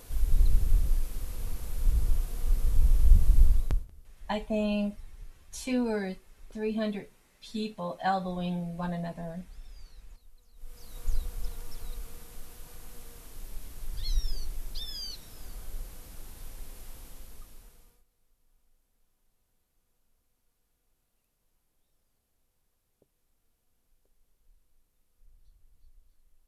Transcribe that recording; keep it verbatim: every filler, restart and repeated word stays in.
I think two or three hundred people elbowing one another.